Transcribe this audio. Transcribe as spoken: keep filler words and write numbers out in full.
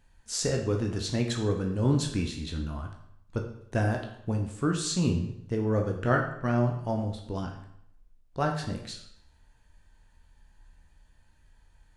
said whether the snakes were of a known species or not, but that when first seen, they were of a dark brown, almost black. Black snakes.